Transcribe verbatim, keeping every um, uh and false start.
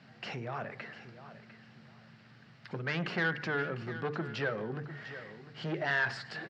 chaotic. Well, the main character of the book of Job, he asked